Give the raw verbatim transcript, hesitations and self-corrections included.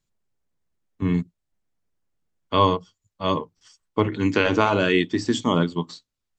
امم. اه. اه. فرق انت لعبتها على ايه، بلاي ستيشن ولا اكس بوكس؟